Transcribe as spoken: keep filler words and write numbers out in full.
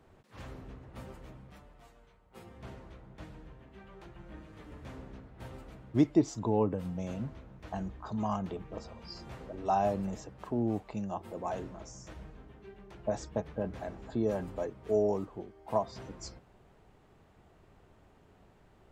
With its golden mane and commanding presence, the lion is a true king of the wilderness, respected and feared by all who cross its